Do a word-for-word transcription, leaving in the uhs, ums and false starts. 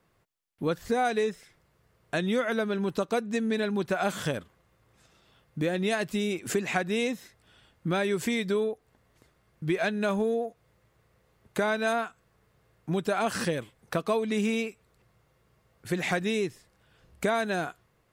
والثالث أن يعلم المتقدم من المتأخر بأن يأتي في الحديث ما يفيد بأنه كان متأخر، كقوله في الحديث: كان